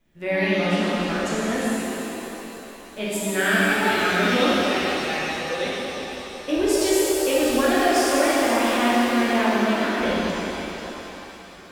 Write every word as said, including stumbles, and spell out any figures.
very emotional parts in this. It's not accountable. It was just, it was one of those stories that I had to find out when it happened.